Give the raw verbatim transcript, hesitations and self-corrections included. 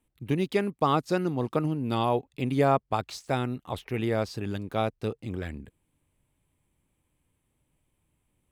دُنیاہکٮ۪ن پانٛژن مُلکن ہُنٛد ناو اِنڈیا، پاکِستان، آسٹریلیا، سری لنکا تہٕ انگلینڈ۔